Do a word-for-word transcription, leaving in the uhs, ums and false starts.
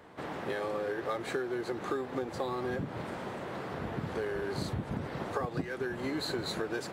You know, I'm sure there's improvements on it. There's probably other uses for this